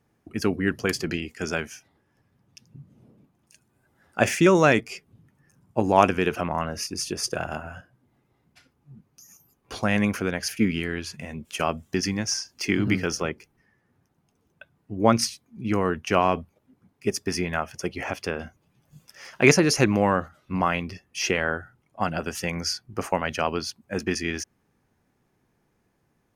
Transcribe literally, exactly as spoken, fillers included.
it's a weird place to be because I've, I feel like a lot of it, if I'm honest, is just uh, planning for the next few years and job busyness too, mm-hmm. because like once your job gets busy enough, it's like you have to, I guess I just had more mind share on other things before my job was as busy as